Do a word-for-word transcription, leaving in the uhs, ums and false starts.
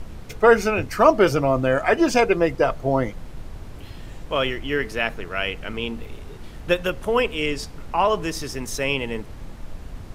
President Trump isn't on there. I just had to make that point. Well, you're you're exactly right. I mean, the the point is, all of this is insane and in,